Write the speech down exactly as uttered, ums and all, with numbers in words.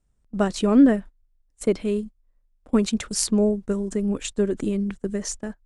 "But yonder," said he, pointing to a small building which stood at the end of the vista.